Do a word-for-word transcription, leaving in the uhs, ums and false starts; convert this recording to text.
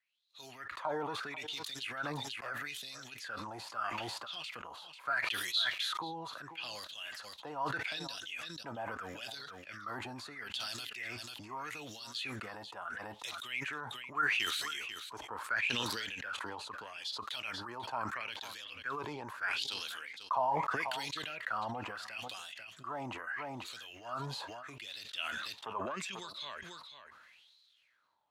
who work tirelessly to keep things running, everything would suddenly stop. Hospitals, factories, schools, and power plants, they all depend on you. No matter the weather, emergency, or time of day, you're the ones who get it done. At Grainger, we're here for you with professional-grade industrial supplies. Count on real-time product availability and fast delivery. Call, click Grainger dot com, or just stop by. Grainger, Grainger, for the ones who get it done. For the ones who work hard.